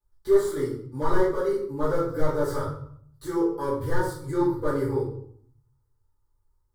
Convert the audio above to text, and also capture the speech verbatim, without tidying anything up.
त्यसले मलाई पनि मद्दत गर्दछ, त्यो अभ्यास योग पनि हो।